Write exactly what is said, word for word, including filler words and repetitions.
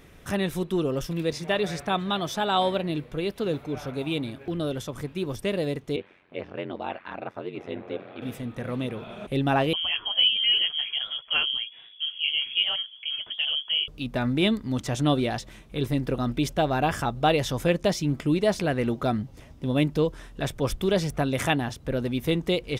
En el futuro, los universitarios están manos a la obra en el proyecto del curso que viene. Uno de los objetivos de Reverte es renovar a Rafa de Vicente y Vicente Romero. El malagueño y también muchas novias. El centrocampista baraja varias ofertas, incluidas la de Lucán. De momento, las posturas están lejanas, pero de Vicente es